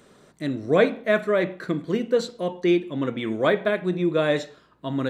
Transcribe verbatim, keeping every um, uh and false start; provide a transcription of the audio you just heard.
And right after I complete this update, I'm going to be right back with you guys. I'm going